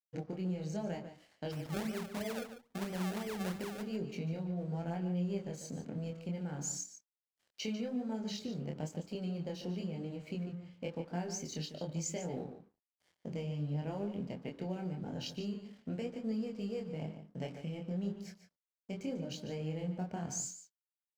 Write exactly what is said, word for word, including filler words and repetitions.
bukurinį ir Zaure, aš Божий хай ми не маємо підкорів, чи ньому моральне єдас на пам'ятки немас. Чи ньому мали штinde, пастатini dashuria në një film epokal siç është Odiseu, dhe një rol interpretuar me madhështi mbetet në jetë i jetëve dhe kthehet në mit. E tillë është dhe Irene Papas.